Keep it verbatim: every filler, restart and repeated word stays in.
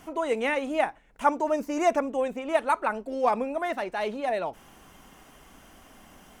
ทำตัวอย่างเงี้ยไอ้เหี้ยทำตัวเป็นซีเรียสทำตัวเป็นซีเรียสรับหลังกูอ่ะมึงก็ไม่ใส่ใจเหี้ยอะไรหรอก